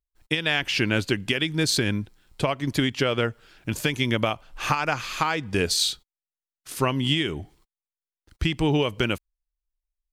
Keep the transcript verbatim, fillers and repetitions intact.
in action as they're getting this in, talking to each other, and thinking about how to hide this from you, people who have been